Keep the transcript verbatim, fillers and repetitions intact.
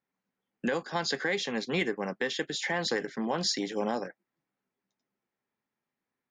No consecration is needed when a bishop is translated from one see to another.